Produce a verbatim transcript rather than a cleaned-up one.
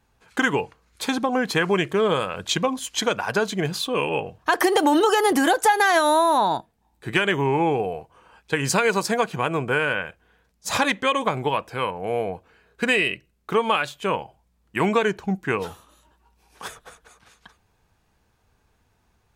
그리고 체지방을 재보니까 지방 수치가 낮아지긴 했어요. 아 근데 몸무게는 늘었잖아요. 그게 아니고 제가 이상해서 생각해봤는데 살이 뼈로 간 것 같아요. 흔히 그런 말 아시죠? 용가리 통뼈.